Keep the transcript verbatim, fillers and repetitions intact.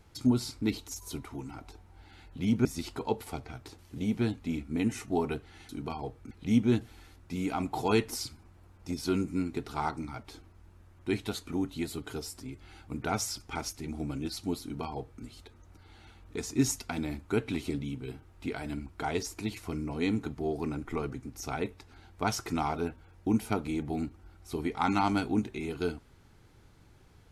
nichts zu tun hat. Liebe, die sich geopfert hat. Liebe, die Mensch wurde, überhaupt. Liebe, die am Kreuz die Sünden getragen hat. Durch das Blut Jesu Christi. Und das passt dem Humanismus überhaupt nicht. Es ist eine göttliche Liebe, die einem geistlich von Neuem geborenen Gläubigen zeigt, was Gnade und Vergebung sowie Annahme und Ehre